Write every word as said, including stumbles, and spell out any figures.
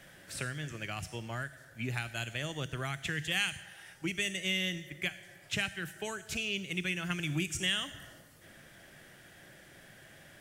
sermons on the Gospel of Mark. You have that available at the Rock Church app. We've been in chapter fourteen. Anybody know how many weeks now?